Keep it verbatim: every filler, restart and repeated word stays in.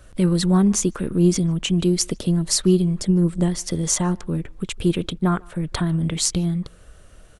There was one secret reason which induced the King of Sweden to move thus to the southward, which Peter did not for a time understand.